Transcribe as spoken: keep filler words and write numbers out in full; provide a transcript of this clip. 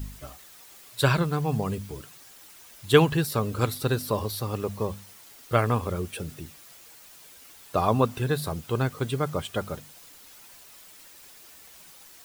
ଯାହାର ନାମ ମଣିପୁର, ଯେଉଁଠି ସଂଘର୍ଷରେ ଶହ ଶହ ଲୋକ ପ୍ରାଣ ହରାଉଛନ୍ତି, ତା ମଧ୍ୟରେ ସାନ୍ତ୍ୱନା ଖୋଜିବା କଷ୍ଟକର।